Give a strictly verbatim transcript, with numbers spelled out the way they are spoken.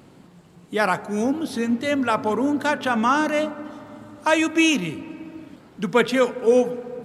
Iar acum suntem la porunca cea mare a iubirii. După ce o